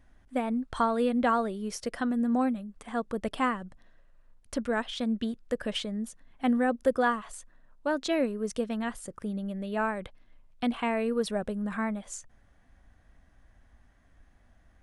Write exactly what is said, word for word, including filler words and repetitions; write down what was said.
Then Polly and Dolly used to come in the morning to help with the cab, to brush and beat the cushions and rub the glass, while Jerry was giving us a cleaning in the yard, and Harry was rubbing the harness.